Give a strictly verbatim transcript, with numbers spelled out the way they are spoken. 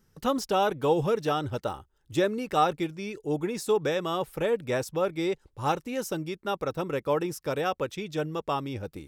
પ્રથમ સ્ટાર ગૌહર જાન હતાં, જેમની કારકિર્દી ઓગણીસસો બેમાં ફ્રેડ ગેસબર્ગે ભારતીય સંગીતના પ્રથમ રેકોર્ડિંગ્સ કર્યા પછી જન્મ પામી હતી.